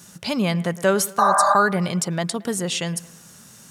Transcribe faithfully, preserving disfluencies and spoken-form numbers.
opinion that those thoughts harden into mental positions